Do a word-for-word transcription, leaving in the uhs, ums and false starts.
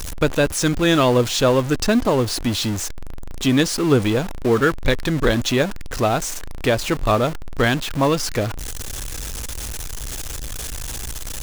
but that's simply an olive shell of the tent olive species. Genus Olivia, order Pectembranchia, class Gastropoda, branch Mollusca.